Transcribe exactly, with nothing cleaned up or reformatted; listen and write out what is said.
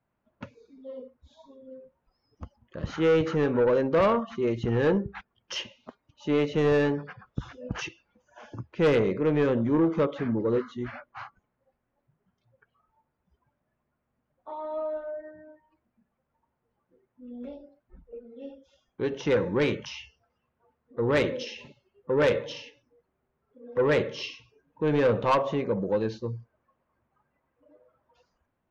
자, 씨에이치는 뭐가 된다? 씨에이치는 치. 씨에이치는 치. 오케이. 그러면 요렇게 합치면 뭐가 됐지? 그렇지. rich. rich. rich. rich. 그러면 다 합치니까 뭐가 됐어?